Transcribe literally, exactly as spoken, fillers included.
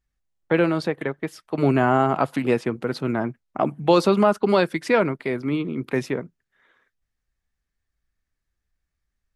Pero no sé, creo que es como una afiliación personal. Ah, ¿vos sos más como de ficción o qué es mi impresión?